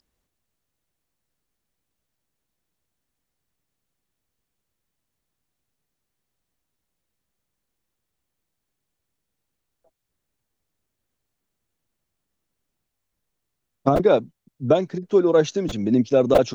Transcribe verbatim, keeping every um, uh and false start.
Kanka ben kripto ile uğraştığım için benimkiler daha çok